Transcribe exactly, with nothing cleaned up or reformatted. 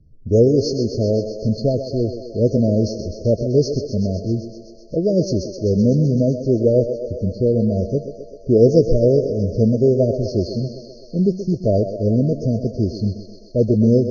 variously called contractual, recognized as capitalistic monopolies, arises where men unite their wealth to control a market, to overpower or intimidate opposition, and to keep out or limit competition by the mere